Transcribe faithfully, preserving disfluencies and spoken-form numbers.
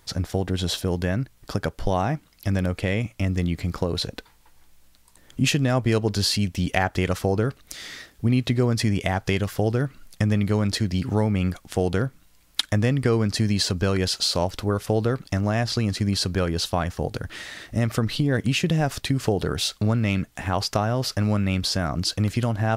and folders is filled in, click apply and then OK, and then you can close it. You should now be able to see the app data folder. We need to go into the app data folder and then go into the roaming folder and then go into the Sibelius software folder and lastly into the Sibelius five folder. And from here, you should have two folders, one named House Styles and one named Sounds. And if you don't have